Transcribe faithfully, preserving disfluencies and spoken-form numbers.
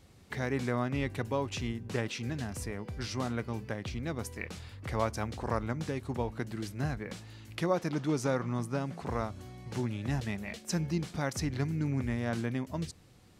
کاری لەوانەیە کە باوکی دایکی نەناسێ و ژوان لەگەڵ دایکی نەبەستێ کەواتە ئەم کوڕە لەم دایک و باوکە دروست نابێ کەواتە لە دوو هەزار و نۆزدە ئەم کوڕە بوونی نامێنێ چەندین پارچەی لەم نمونەیە لەنێو ئەم